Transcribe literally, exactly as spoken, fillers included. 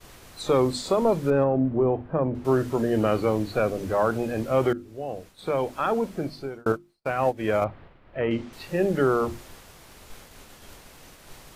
So some of them will come through for me in my Zone seven garden and others won't. So I would consider salvia a tender